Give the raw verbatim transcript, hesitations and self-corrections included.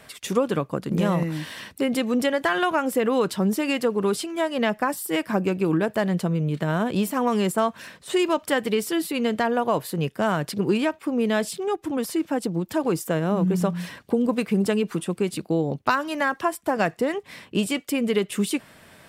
줄어들었거든요. 네. 근데 이제 문제는 달러 강세로 전 세계적으로 식량이나 가스의 가격이 올랐다는 점입니다. 이 상황에서 수입업자들이 쓸 수 있는 달러가 없으니까 지금 의약품이나 식료품을 수입하지 못하고 있어요. 그래서 음. 공급이 굉장히 부족해지고 빵이나 파스타 같은 이집트인들의 주식